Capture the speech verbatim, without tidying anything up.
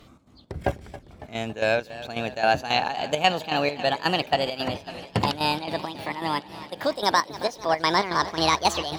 And uh, I was playing with that last night. I, I, the handle's kind of weird, but I'm going to cut it anyways. And then there's a blank for another one. The cool thing about this board, my mother-in-law pointed out yesterday,